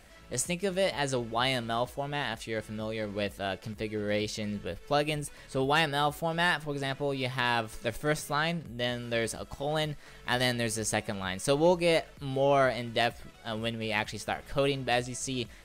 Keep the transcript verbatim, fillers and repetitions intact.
Just think of it as a Y M L format if you're familiar with uh, configurations with plugins. So Y M L format, for example, you have the first line, then there's a colon, and then there's the second line. So we'll get more in depth uh, when we actually start coding, but as you see,